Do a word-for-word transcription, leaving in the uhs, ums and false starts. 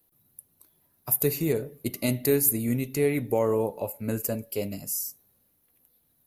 After here, it enters the unitary borough of Milton Keynes.